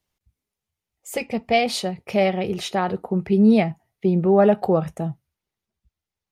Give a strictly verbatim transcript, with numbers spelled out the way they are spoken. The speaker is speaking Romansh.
Secapescha ch'era il stà da cumpignia vegn buc alla cuorta.